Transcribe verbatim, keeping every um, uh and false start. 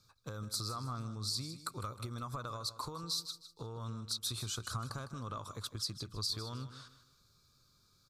Im Zusammenhang Musik oder gehen wir noch weiter raus, Kunst und psychische Krankheiten oder auch explizit Depressionen.